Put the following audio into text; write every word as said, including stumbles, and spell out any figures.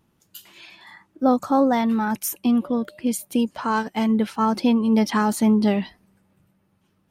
Local landmarks include Christie Park and the fountain in the town centre.